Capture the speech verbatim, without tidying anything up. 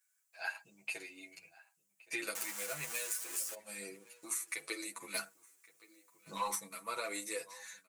Ah, increíble. Sí, la primera a mí me destrozó, me uf, qué película. No, fue una maravilla.